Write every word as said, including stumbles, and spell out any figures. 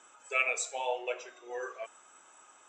done a small lecture tour of